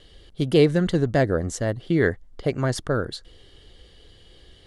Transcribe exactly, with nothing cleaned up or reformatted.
He gave them to the beggar and said, "Here, take my spurs."